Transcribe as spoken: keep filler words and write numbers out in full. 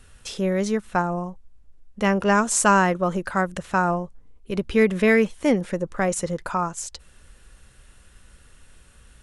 Here is your fowl." Danglars sighed while he carved the fowl. It appeared very thin for the price it had cost.